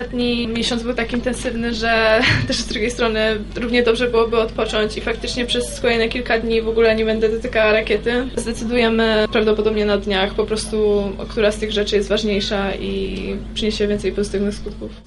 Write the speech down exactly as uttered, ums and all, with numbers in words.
Ostatni miesiąc był tak intensywny, że też z drugiej strony równie dobrze byłoby odpocząć i faktycznie przez kolejne kilka dni w ogóle nie będę dotykała rakiety. Zdecydujemy prawdopodobnie na dniach po prostu, która z tych rzeczy jest ważniejsza i przyniesie więcej pozytywnych skutków.